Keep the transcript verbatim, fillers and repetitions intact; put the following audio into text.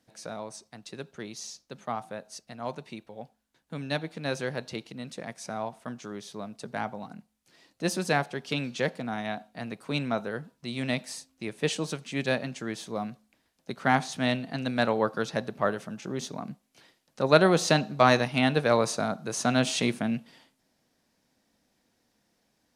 exiles, and to the priests, the prophets, and all the people, whom Nebuchadnezzar had taken into exile from Jerusalem to Babylon. This was after King Jeconiah and the queen mother, the eunuchs, the officials of Judah and Jerusalem, the craftsmen, and the metalworkers had departed from Jerusalem. The letter was sent by the hand of Elisha, the son of Shaphan,